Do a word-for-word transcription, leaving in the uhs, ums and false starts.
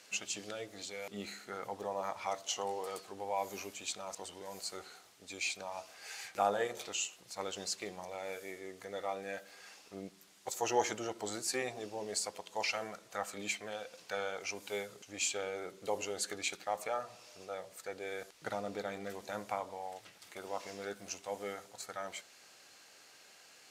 przeciwnej, gdzie ich obrona Harczą próbowała wyrzucić na rozwojujących gdzieś na dalej, też zależnie z kim, ale generalnie otworzyło się dużo pozycji, nie było miejsca pod koszem, trafiliśmy te rzuty. Oczywiście dobrze jest, kiedy się trafia, wtedy gra nabiera innego tempa, bo kiedy łapiemy rytm rzutowy, otwierają się